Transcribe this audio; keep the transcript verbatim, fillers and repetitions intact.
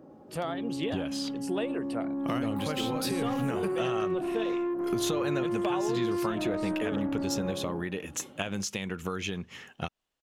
times, yeah. Yes. It's later times. All right, no, question two. No. Um, the so in the, the passage he's referring to, I think, Evan, you put this in there, so I'll read it. It's Evan's standard version. Uh,